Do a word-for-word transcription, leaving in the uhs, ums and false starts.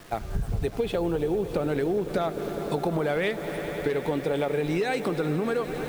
Después ya a uno le gusta o no le gusta o cómo la ve, pero contra la realidad y contra los números